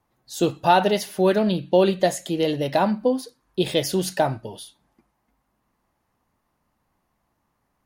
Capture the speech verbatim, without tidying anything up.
Sus padres fueron Hipólita Esquivel de Campos y Jesús Campos.